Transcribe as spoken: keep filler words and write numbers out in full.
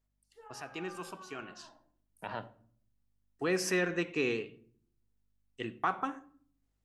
o sea, tienes dos opciones. Ajá. Puede ser de que el Papa